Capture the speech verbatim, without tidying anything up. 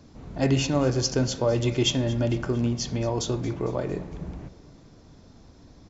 Additional assistance for education and medical needs may also be provided.